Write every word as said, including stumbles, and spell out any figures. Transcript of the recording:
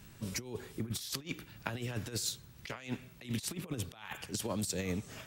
Joe, he would sleep and he had this giant, he would sleep on his back, is what I'm saying.